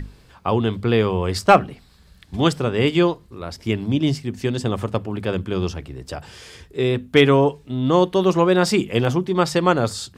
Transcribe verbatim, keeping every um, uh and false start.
a un empleo estable. Muestra de ello las cien mil inscripciones en la oferta pública de empleo de Osakidetza. Eh, pero no todos lo ven así. En las últimas semanas